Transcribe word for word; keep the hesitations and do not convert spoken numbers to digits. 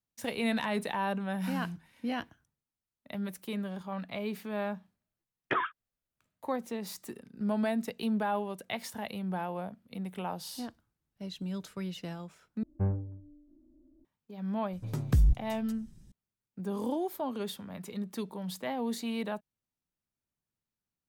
in- en uitademen. Ja, ja. En met kinderen gewoon even korte st- momenten inbouwen, wat extra inbouwen in de klas. Ja, wees mild voor jezelf. Ja, mooi. Um, de rol van rustmomenten in de toekomst, hè? Hoe zie je dat?